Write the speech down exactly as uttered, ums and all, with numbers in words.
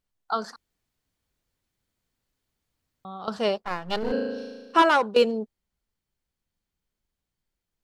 โอเคอ๋อโอเคค่ะงั้นถ้าเราบิน